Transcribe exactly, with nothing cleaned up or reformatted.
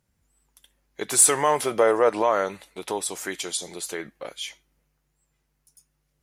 It is surmounted by a red lion that also features on the state badge.